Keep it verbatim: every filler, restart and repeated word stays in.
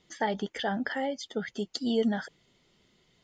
Sei die Krankheit durch die Gier nach